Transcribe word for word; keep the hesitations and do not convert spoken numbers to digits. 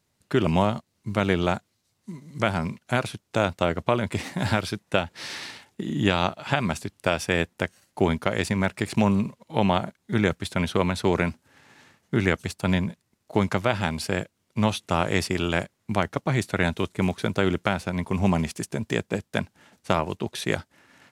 Kyllä mua välillä vähän ärsyttää tai aika paljonkin ärsyttää ja hämmästyttää se, että kuinka esimerkiksi mun oma yliopistoni, Suomen suurin yliopisto, niin kuinka vähän se nostaa esille vaikkapa historian tutkimuksen tai ylipäänsä niin kuin humanististen tieteiden saavutuksia.